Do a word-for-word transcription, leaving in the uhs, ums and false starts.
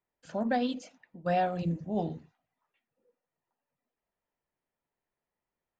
forbade wearing wool.